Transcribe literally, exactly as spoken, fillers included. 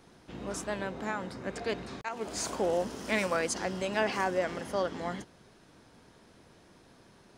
less than a pound. That's good. That looks cool. Anyways, I think I have it. I'm gonna fill it more.